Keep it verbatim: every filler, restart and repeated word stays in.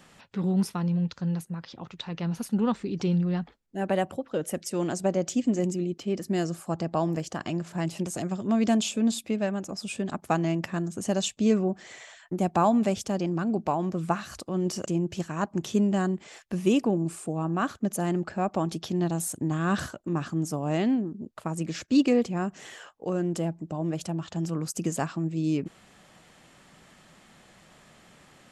Berührungswahrnehmung drin. Das mag ich auch total gern. Was hast denn du noch für Ideen, Julia? Ja, bei der Propriozeption, also bei der tiefen Sensibilität, ist mir ja sofort der Baumwächter eingefallen. Ich finde das einfach immer wieder ein schönes Spiel, weil man es auch so schön abwandeln kann. Das ist ja das Spiel, wo der Baumwächter den Mangobaum bewacht und den Piratenkindern Bewegungen vormacht mit seinem Körper und die Kinder das nachmachen sollen, quasi gespiegelt, ja. Und der Baumwächter macht dann so lustige Sachen wie